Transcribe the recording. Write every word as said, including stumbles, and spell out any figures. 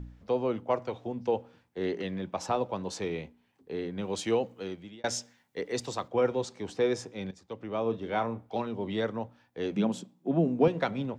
Todo el cuarto junto eh, en el pasado, cuando se eh, negoció, eh, dirías, eh, estos acuerdos que ustedes en el sector privado llegaron con el gobierno, eh, digamos, hubo un buen camino